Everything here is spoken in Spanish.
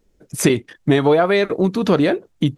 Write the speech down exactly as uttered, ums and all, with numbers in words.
Sí, me voy a ver un tutorial y